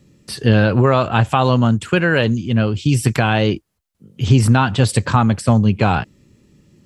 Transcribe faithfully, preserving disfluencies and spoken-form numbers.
Uh, we're all, I follow him on Twitter, and you know he's the guy. He's not just a comics only guy.